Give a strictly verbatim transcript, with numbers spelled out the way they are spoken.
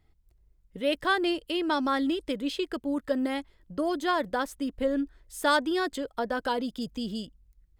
रेखा ने हेमा मालिनी ते रिशी कपूर कन्नै दो ज्हार दस दी फिल्म सादियाँ च अदाकारी कीती ही।